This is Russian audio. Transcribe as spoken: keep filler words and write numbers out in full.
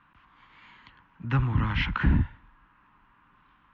до мурашек